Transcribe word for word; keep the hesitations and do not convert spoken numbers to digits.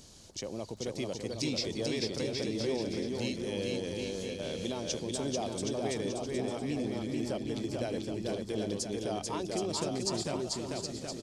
cioè una cooperativa che dice di avere trenta milioni di eh, bilancio consolidato, non avere una minima liquidità per liquidare appunto della mensilità, anche una sola mensilità.